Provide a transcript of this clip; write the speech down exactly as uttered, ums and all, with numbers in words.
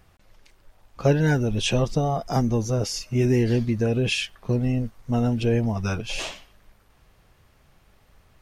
کاری نداره چهار تا اندازه ست یه دقیقه بیدارش کنین منم جای مادرش